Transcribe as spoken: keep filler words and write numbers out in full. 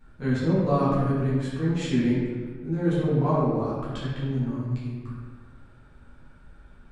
There is no law prohibiting spring shooting, and there is no bottle law protecting the non-keeper.